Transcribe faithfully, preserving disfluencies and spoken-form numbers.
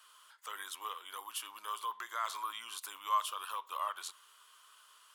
thirty as well. You know, we, we know there's no big guys and little users thing. We all try to help the artists.